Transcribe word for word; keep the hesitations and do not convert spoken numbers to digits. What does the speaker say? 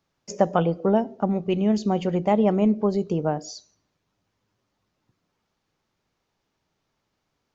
aquesta pel·lícula amb opinions majoritàriament positives.